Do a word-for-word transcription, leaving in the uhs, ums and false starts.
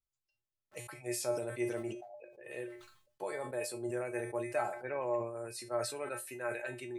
e quindi è stata una pietra miliare. E poi vabbè, sono migliorate le qualità, però si va solo ad affinare anche i